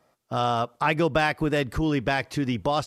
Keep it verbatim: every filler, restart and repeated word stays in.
Uh, I go back with Ed Cooley back to the Boston